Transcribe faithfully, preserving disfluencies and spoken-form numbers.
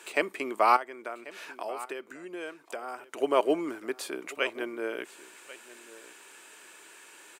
Campingwagen dann auf der Bühne, da drumherum mit entsprechenden äh,